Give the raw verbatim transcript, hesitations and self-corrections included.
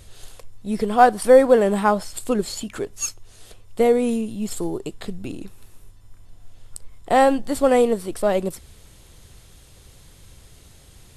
You can hide this very well in a house full of secrets. Very useful it could be. Um, this one ain't as exciting as